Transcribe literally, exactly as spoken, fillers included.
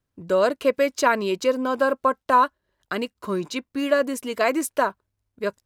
दर खेपे चानयेचेर नदर पडटा आनी खंयची पिडा दिसली काय दिसता. व्यक्ती